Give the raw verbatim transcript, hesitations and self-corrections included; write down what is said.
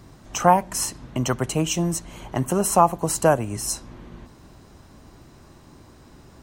tracts, interpretations, and philosophical studies.